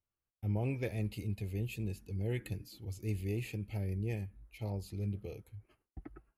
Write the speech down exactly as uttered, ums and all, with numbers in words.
Among the anti-interventionist Americans was aviation pioneer Charles Lindbergh.